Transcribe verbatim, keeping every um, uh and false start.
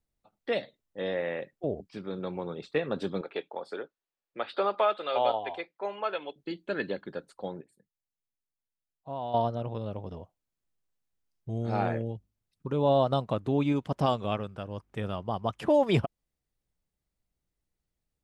で、ええ、おう。自分のものにして、まあ、自分が結婚する。まあ、人のパートナーを奪ってあ結婚まで持っていったら略奪婚ですね。あ、ああ、なるほど、なるほど。はい。おー、それはなんかどういうパターンがあるんだろうっていうのは、まあまあ興味は